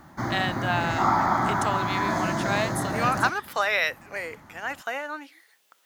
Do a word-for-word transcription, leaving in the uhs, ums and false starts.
and uh, it told me maybe you want to try it. So you want, I'm gonna play it. Wait, can I play it on here?